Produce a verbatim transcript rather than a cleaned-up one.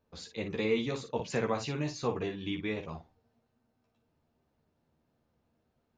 entre ellos observaciones sobre el libero.